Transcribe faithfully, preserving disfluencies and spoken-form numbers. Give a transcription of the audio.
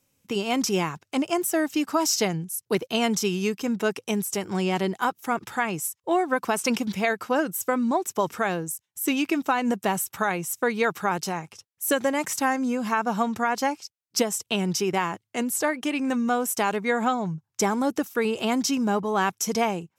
the Angie app and answer a few questions. With Angie, you can book instantly at an upfront price or request and compare quotes from multiple pros so you can find the best price for your project. So the next time you have a home project, just Angie that and start getting the most out of your home. Download the free Angie mobile app today